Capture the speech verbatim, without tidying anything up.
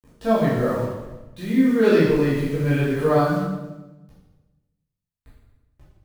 Tell me, girl, do you really believe you committed the crime?